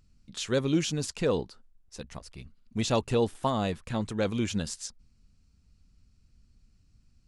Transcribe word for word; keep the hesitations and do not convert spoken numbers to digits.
Each revolutionist killed, said Trotsky. We shall kill five counter-revolutionists.